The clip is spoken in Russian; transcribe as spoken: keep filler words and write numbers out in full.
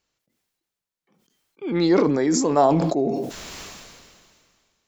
Мир наизнанку.